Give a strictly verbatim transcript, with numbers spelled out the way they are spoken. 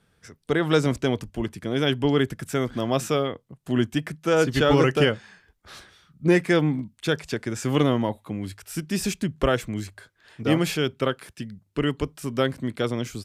Пре влезем в темата политика. Не знаеш, българите като седнат на маса, политиката, чалгата... Нека, чакай, чакай, да се върнем малко към музиката. Ти също и правиш музика. Да. Имаше трак, ти първи път Данкът ми каза нещо за